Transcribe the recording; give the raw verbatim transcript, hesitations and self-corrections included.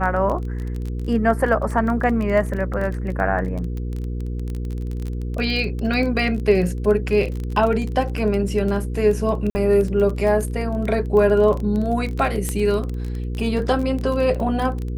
raro y no se lo, o sea, nunca en mi vida se lo he podido explicar a alguien. Oye, no inventes, porque ahorita que mencionaste eso, me desbloqueaste un recuerdo muy parecido, que yo también tuve una